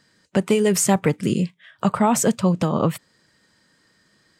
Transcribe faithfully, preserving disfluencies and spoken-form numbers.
but they live separately across a total of